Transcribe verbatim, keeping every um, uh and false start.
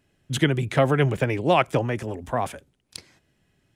is going to be covered, and with any luck, they'll make a little profit.